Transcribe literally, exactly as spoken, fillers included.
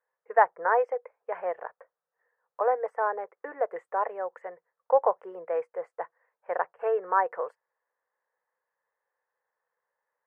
Hyvät naiset ja herrat, olemme saaneet yllätystarjouksen koko kiinteistöstä herra Kane Michaels.